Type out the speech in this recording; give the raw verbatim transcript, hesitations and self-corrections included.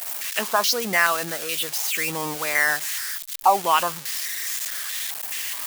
especially now in the age of streaming where a lot of